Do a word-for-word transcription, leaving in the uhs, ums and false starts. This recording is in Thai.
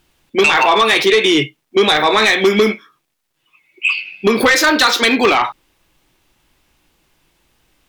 มึงหมายความว่าไงคิดได้ดีมึงหมายความว่าไงมึงมึงมึง question judgment กูเหรอ